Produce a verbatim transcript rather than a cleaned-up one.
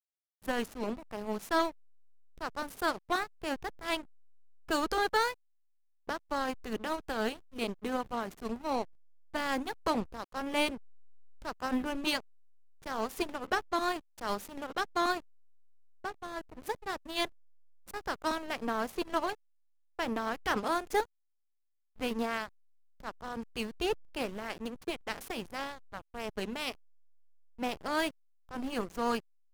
rơi xuống một cái hố sâu. Thỏ con sợ quá kêu thất thanh: "Cứu tôi với!" Bác voi từ đâu tới liền đưa vòi xuống hồ và nhấc bổng thỏ con lên. Thỏ con luôn miệng: "Cháu xin lỗi bác voi, cháu xin lỗi bác voi." Bác voi cũng rất ngạc nhiên: sao thỏ con lại nói xin lỗi? Phải nói cảm ơn chứ. Về nhà, thỏ con tíu tít kể lại những chuyện đã xảy ra và khoe với mẹ: "Mẹ ơi, con hiểu rồi,